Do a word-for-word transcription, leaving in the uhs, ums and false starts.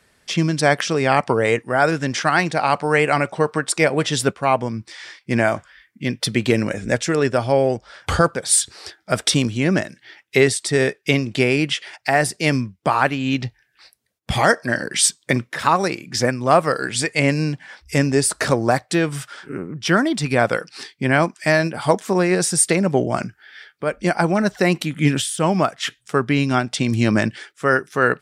humans actually operate, rather than trying to operate on a corporate scale, which is the problem, you know, in, to begin with. That's really the whole purpose of Team Human, is to engage as embodied partners and colleagues and lovers in in this collective journey together, you know, and hopefully a sustainable one. But you know, I want to thank you, you know, so much for being on Team Human, for for